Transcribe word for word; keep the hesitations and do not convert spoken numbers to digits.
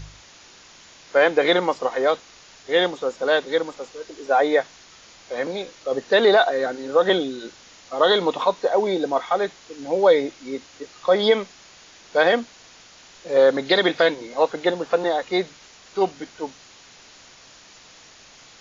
فاهم؟ ده غير المسرحيات، غير المسلسلات، غير المسلسلات الاذاعيه، فاهمني؟ فبالتالي لا يعني الراجل راجل متخطي قوي لمرحله ان هو يتقيم، فاهم؟ من الجانب الفني، هو في الجانب الفني اكيد توب التوب.